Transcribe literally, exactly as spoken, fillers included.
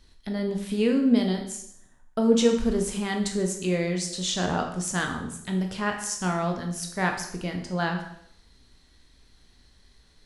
and in a few minutes, Ojo put his hand to his ears to shut out the sounds, and the cat snarled and Scraps began to laugh.